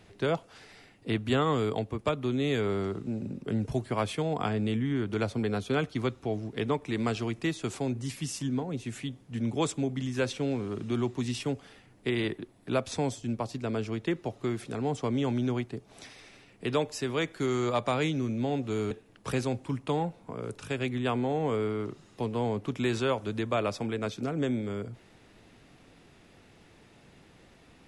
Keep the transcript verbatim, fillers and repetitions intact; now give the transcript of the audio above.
eh bien, euh, on ne peut pas donner euh, une procuration à un élu de l'Assemblée nationale qui vote pour vous. Et donc, les majorités se font difficilement. Il suffit d'une grosse mobilisation euh, de l'opposition et l'absence d'une partie de la majorité pour que, finalement, on soit mis en minorité. Et donc, c'est vrai qu'à Paris, ils nous demandent d'être présents tout le temps, euh, très régulièrement, euh, pendant toutes les heures de débat à l'Assemblée nationale, même... Euh,